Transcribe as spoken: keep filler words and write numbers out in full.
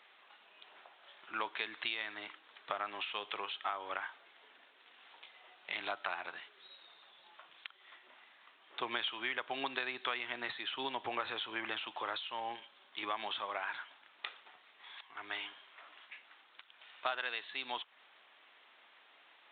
lo que Él tiene para nosotros ahora, en la tarde. Tome su Biblia, ponga un dedito ahí en Génesis uno, póngase su Biblia en su corazón y vamos a orar. Amén. Padre, decimos